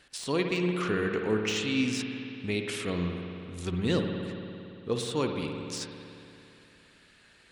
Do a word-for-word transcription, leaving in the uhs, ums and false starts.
Soybean curd or cheese made from the milk of soybeans.